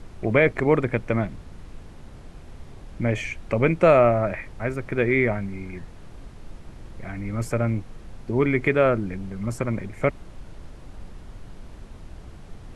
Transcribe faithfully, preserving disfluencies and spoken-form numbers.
وباقي الكيبورد كانت تمام. ماشي. طب انت عايزك كده ايه يعني، يعني مثلا تقول لي كده ال- ال- مثلا الفرق